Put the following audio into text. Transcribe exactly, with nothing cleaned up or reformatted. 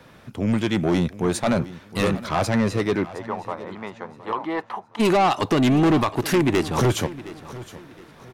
동물들이 모이, 모여 사는 이런 예. 가상의 세계를 배경으로 한 애니메이션. 여기에 토끼가 어떤 임무를 받고 투입이 되죠. 그렇죠. 그렇죠.